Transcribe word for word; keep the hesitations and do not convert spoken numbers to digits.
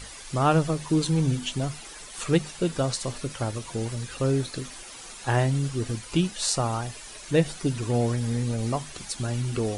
Marva Kuzminichna flicked the dust off the clavichord and closed it, and with a deep sigh left the drawing-room and locked its main door.